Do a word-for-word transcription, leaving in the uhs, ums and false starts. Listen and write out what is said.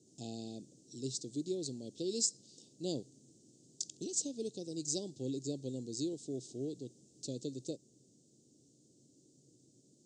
uh, list of videos on my playlist. Now, let's have a look at an example, example number zero four four dot title.